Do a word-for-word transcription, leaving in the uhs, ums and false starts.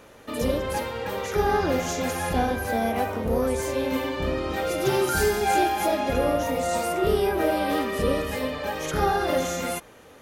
Школа шестьсот сорок восемь. Здесь учатся дружно счастливые дети. Школа шестьсот